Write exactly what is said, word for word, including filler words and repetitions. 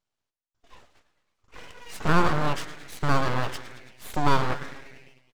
Снова ночь, снова ночь, снова.